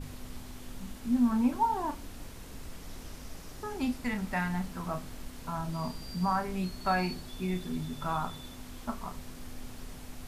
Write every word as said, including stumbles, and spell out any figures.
でも日本に生きてるみたいな人があの周りにいっぱいいるというか、なんか